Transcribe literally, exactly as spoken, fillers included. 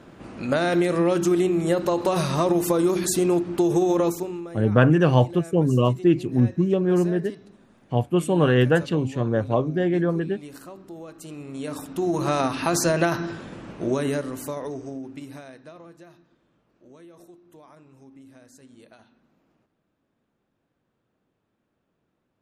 مَا مِنْ رَجُلٍ يَتَطَهَّرُ فَيُحْسِنُ الطُّهُورَ ثُمَّ Hani ben dedi hafta sonları hafta içi uyku uyuyamıyorum dedi. Hafta sonları evden çalışıyorum ve fabrikaya geliyorum dedi.